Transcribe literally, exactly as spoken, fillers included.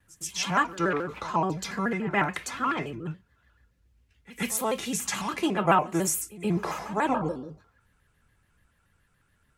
chapter called Turning Back Time. It's like he's talking about this incredible